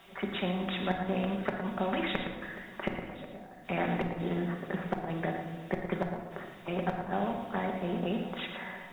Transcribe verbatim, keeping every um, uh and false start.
to change my name from Alicia to Asia, and use the spelling that's developed, A L L I A H.